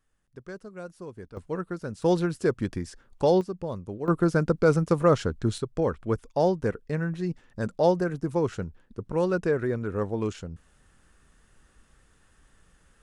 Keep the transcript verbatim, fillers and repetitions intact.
The Petrograd Soviet of Workers' and Soldiers' Deputies calls upon the workers and the peasants of Russia to support with all their energy and all their devotion the proletarian revolution.